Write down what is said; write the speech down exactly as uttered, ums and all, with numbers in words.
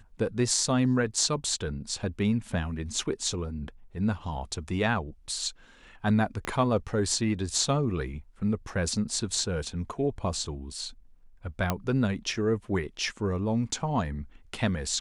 that this same red substance had been found in Switzerland in the heart of the Alps, and that the colour proceeded solely from the presence of certain corpuscles, about the nature of which for a long time chemists